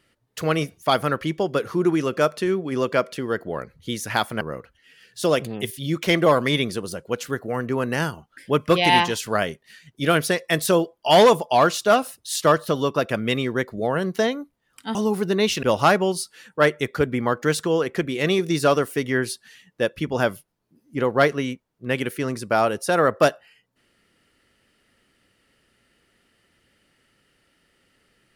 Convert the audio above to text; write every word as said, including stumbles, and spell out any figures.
twenty-five hundred people, but who do we look up to? We look up to Rick Warren. He's half an hour road. So like mm-hmm. if you came to our meetings, it was like, what's Rick Warren doing now? What book yeah. did he just write? You know what I'm saying? And so all of our stuff starts to look like a mini Rick Warren thing uh-huh. all over the nation. Bill Hybels, right? It could be Mark Driscoll. It could be any of these other figures that people have, you know, rightly negative feelings about, et cetera. But